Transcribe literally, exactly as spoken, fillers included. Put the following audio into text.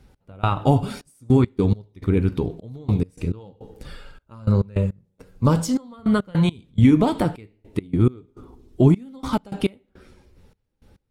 たら、お、すごいって思ってくれると思うんですけど、あのね、街の真ん中に湯畑っていうお湯の畑